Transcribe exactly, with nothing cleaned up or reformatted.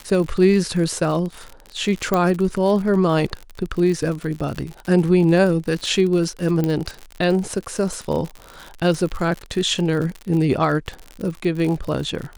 so pleased herself, she tried with all her might to please everybody, and we know that she was eminent and successful as a practitioner in the art of giving pleasure.